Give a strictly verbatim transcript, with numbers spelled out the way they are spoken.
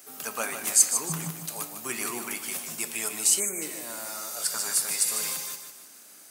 добавить несколько рубрик. Вот были рубрики, где приемные семьи рассказывают свои истории.